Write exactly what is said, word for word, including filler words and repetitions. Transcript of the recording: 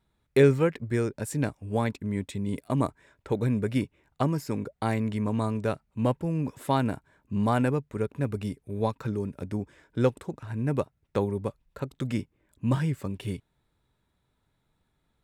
Ilbert bill ꯑꯁꯤꯅ white ꯃ꯭ꯌꯨꯇꯤꯅꯤ ꯑꯃ ꯊꯣꯛꯍꯟꯕꯒꯤ ꯑꯃꯁꯨꯡ ꯑꯥꯏꯟꯒꯤ ꯃꯃꯥꯡꯗ ꯃꯄꯨꯡ ꯐꯥꯅ ꯃꯥꯟꯅꯕ ꯄꯨꯔꯛꯅꯕꯒꯤ ꯋꯥꯈꯜꯂꯣꯟ ꯑꯗꯨ ꯂꯧꯊꯣꯛꯍꯟꯅꯕ ꯇꯧꯔꯨꯕ ꯈꯛꯇꯨꯒꯤ ꯃꯍꯩ ꯐꯪꯈꯤ꯫